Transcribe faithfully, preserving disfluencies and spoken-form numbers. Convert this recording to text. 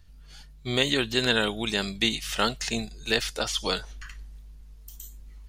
Major General William B. Franklin left as well.